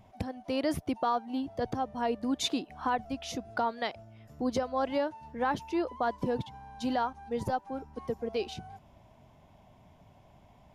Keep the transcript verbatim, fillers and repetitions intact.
धनतेरस, दीपावली तथा भाई दूज की हार्दिक शुभकामनाएं। पूजा मौर्य, राष्ट्रीय उपाध्यक्ष, जिला मिर्जापुर, उत्तर प्रदेश।